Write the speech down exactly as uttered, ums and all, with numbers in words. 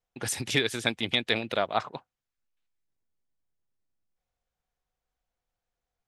Nunca he sentido ese sentimiento en un trabajo.